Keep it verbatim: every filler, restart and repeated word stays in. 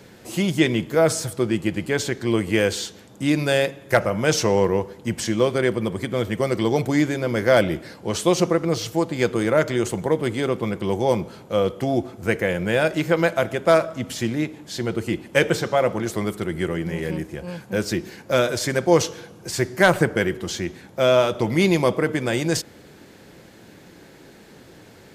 Ποιοι γενικά στις αυτοδιοικητικές εκλογές είναι κατά μέσο όρο υψηλότερη από την εποχή των εθνικών εκλογών, που ήδη είναι μεγάλη. Ωστόσο, πρέπει να σας πω ότι για το Ηράκλειο, στον πρώτο γύρο των εκλογών ε, του δεκαεννέα, είχαμε αρκετά υψηλή συμμετοχή. Έπεσε πάρα πολύ στον δεύτερο γύρο, είναι η αλήθεια. Έτσι. Ε, συνεπώς, σε κάθε περίπτωση, ε, το μήνυμα πρέπει να είναι